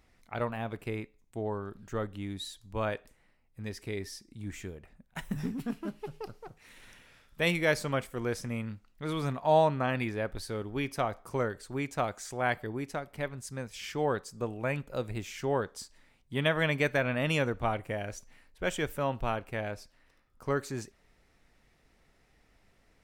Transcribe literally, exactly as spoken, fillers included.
I don't advocate for drug use, but in this case, you should. Thank you guys so much for listening. This was an all nineties episode. We talked Clerks. We talked Slacker. We talked Kevin Smith's shorts, the length of his shorts. You're never going to get that on any other podcast, especially a film podcast. Clerks is